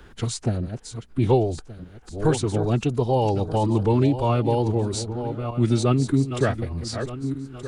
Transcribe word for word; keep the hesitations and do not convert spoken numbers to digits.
Just then, behold, Percival entered the hall upon the bony piebald horse with his uncouth trappings.